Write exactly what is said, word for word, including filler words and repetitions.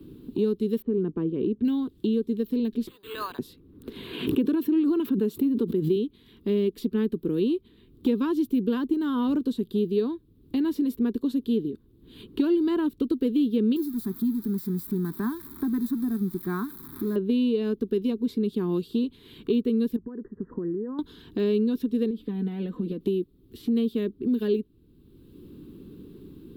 ή ότι δεν θέλει να πάει για ύπνο ή ότι δεν θέλει να κλείσει την τηλεόραση. Και τώρα θέλω λίγο να φανταστείτε το παιδί, ε, ξυπνάει το πρωί και βάζει στην πλάτη ένα αόρατο σακίδιο, ένα συναισθηματικό σακίδιο. Και όλη μέρα αυτό το παιδί γεμίζει το σακίδι του με συναισθήματα, τα περισσότερα αρνητικά. Δηλαδή ε, το παιδί ακούει συνέχεια όχι, είτε νιώθει απόρριψη στο σχολείο, ε, νιώθει ότι δεν έχει κανένα έλεγχο γιατί συνέχεια η μεγαλύτερη